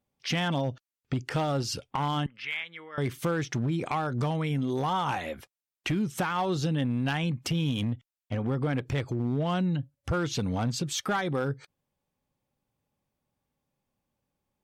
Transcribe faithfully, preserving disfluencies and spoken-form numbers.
channel because on January first, we are going live, two thousand nineteen, and we're going to pick one person, one subscriber